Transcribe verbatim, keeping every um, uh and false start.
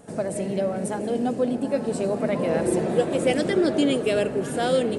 Para seguir avanzando en una política que llegó para quedarse. Los que se anotan no tienen que haber cursado ni